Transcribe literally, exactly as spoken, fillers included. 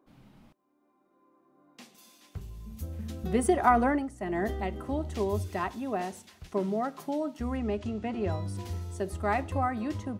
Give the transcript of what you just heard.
Visit our Learning Center at cool tools dot U S for more cool jewelry making videos. Subscribe to our YouTube